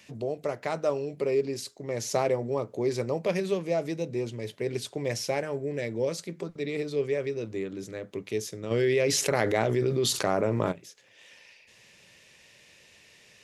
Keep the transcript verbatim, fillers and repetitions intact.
bom para cada um, para eles começarem alguma coisa, não para resolver a vida deles, mas para eles começarem algum negócio que poderia resolver a vida deles, né? Porque senão eu ia estragar a vida dos caras mais.